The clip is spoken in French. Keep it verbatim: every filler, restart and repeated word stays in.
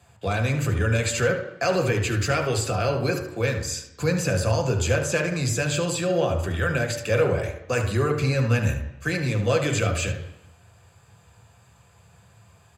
Planning for your next trip? Elevate your travel style with Quince. Quince has all the jet-setting essentials you'll want for your next getaway, like European linen, premium luggage option,